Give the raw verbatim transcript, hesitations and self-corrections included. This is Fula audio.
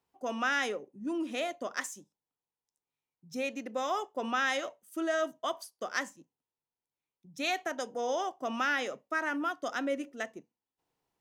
ko maayo Yonghe to asi. Jeeɗiɗiɓo ko maayo Fleuve Ops to Asie. Jeetaɗiɓo ko maayo Parana to Amérique latine.